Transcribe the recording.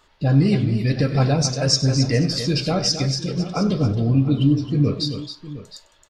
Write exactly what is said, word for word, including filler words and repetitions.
Daneben wird der Palast als Residenz für Staatsgäste und anderen hohen Besuch genutzt.